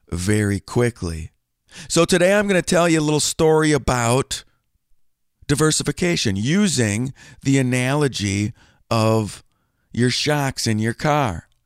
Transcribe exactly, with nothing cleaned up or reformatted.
very quickly. So today I'm going to tell you a little story about diversification using the analogy of your shocks in your car.